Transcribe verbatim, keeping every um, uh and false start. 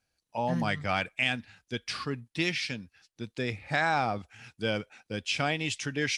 Oh my God. And the tradition that they have, the, the Chinese tradition